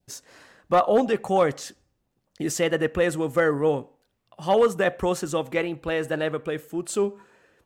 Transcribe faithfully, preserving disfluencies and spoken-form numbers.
But on the court, you said that the players were very raw. How was that process of getting players that never play futsal